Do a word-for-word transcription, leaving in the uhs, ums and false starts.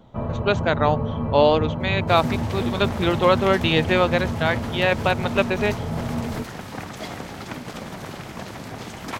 plus plus कर रहा हूँ और उसमें काफ़ी कुछ मतलब थोड़ा थोड़ा डीएसए वगैरह स्टार्ट किया है, पर मतलब जैसे